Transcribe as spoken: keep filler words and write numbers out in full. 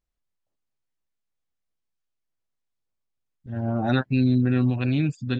آه، انا من المغنيين المفضلين